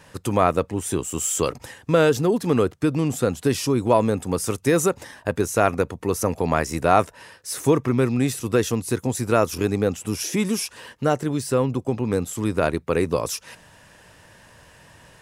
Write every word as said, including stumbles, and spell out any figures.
retomada pelo seu sucessor. Mas na última noite, Pedro Nuno Santos deixou igualmente uma certeza, a pensar na população com mais idade. Se for primeiro-ministro, deixam de ser considerados os rendimentos dos filhos na atribuição do complemento solidário para idosos.